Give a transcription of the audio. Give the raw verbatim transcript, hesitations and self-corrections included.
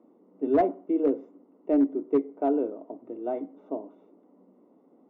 The light pillars tend to take color of the light source.